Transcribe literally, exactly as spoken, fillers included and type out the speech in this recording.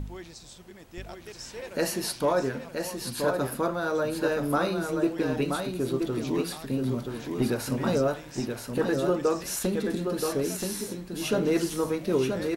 Essa história, essa de certa forma, ela ainda é mais independente do que as outras duas, que tem uma ligação maior, que é da Dylan Dog cento e trinta e seis, de janeiro de noventa e oito.